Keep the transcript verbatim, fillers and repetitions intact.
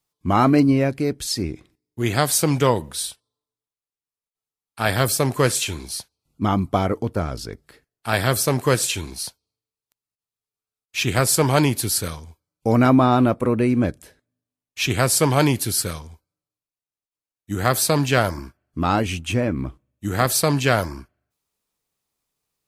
Máme nějaké psy. We have some dogs. I have some questions. Mám pár otázek. I have some questions. She has some honey to sell. Ona má na prodej med. She has some honey to sell. You have some jam. Máš džem. You have some jam.